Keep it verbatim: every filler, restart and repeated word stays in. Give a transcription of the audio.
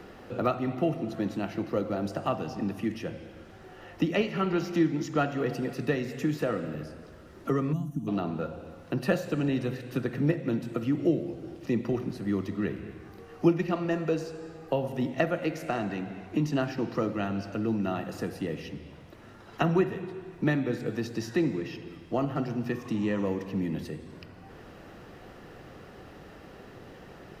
about the importance of international programmes to others in the future. The eight hundred students graduating at today's two ceremonies, a remarkable number and testimony to, to the commitment of you all to the importance of your degree, will become members of the ever-expanding International Programmes Alumni Association, and with it, members of this distinguished one hundred fifty year old community.